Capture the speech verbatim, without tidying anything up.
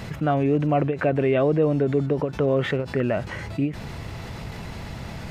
ನಾವು ಯೂಸ್ ಮಾಡಬೇಕಾದ್ರೆ ಯಾವುದೇ ಒಂದು ದುಡ್ಡು ಕೊಟ್ಟು ಅವಶ್ಯಕತೆ ಇಲ್ಲ. ಈ